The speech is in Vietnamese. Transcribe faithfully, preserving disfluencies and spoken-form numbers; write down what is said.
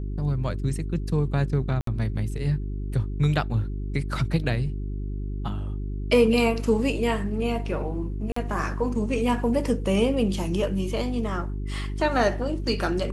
Xong rồi mọi thứ sẽ cứ trôi qua trôi qua và mày mày sẽ kiểu ngưng động ở cái khoảng cách đấy. Ờ. Ê, nghe thú vị nha, nghe kiểu nghe tả cũng thú vị nha, không biết thực tế mình trải nghiệm thì sẽ như nào. Chắc là cũng tùy cảm nhận